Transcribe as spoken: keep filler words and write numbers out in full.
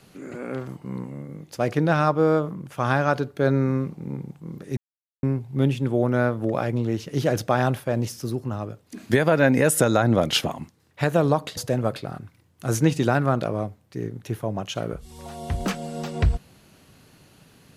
zwei Kinder habe, verheiratet bin, in München wohne, wo eigentlich ich als Bayern-Fan nichts zu suchen habe. Wer war dein erster Leinwandschwarm? Heather Locklear aus Denver Clan. Also es ist nicht die Leinwand, aber die T V-Mattscheibe.